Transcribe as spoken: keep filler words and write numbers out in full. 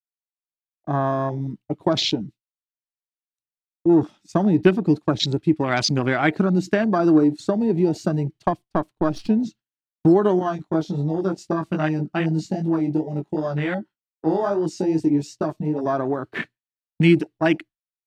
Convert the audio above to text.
Um, a question. Ooh, so many difficult questions that people are asking over here. I could understand, by the way, so many of you are sending tough, tough questions, borderline questions and all that stuff, and I I understand why you don't want to call on air. All I will say is that your stuff needs a lot of work. Need, like,